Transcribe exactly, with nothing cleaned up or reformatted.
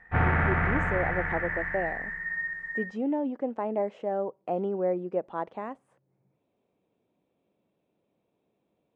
Producer of A Public Affair. Did you know you can find our show anywhere you get podcasts?